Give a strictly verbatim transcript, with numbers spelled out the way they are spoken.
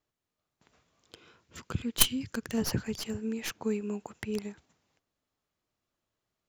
включи когда захотел мишку ему купили